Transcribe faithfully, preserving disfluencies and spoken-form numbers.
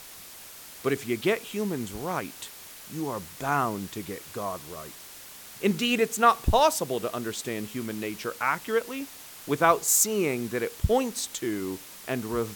But if you get humans right, you are bound to get God right. Indeed, it's not possible to understand human nature accurately without seeing that it points to and reveals